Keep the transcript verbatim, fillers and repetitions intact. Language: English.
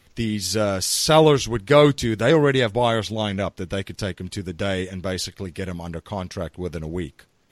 these uh, sellers would go to, they already have buyers lined up that they could take them to the day and basically get them under contract within a week.